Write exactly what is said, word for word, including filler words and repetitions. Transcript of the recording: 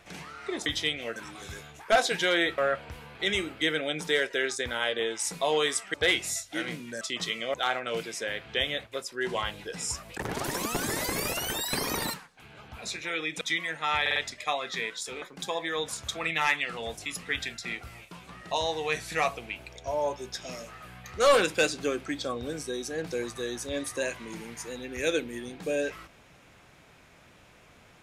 I think it's preaching or Pastor Joey, or any given Wednesday or Thursday night, is always bass. I mean, teaching. Or I don't know what to say. Dang it, let's rewind this. Pastor Joey leads junior high to college age, so from twelve year olds to twenty-nine year olds, he's preaching to all the way throughout the week. All the time. Not only does Pastor Joey preach on Wednesdays and Thursdays and staff meetings and any other meeting, but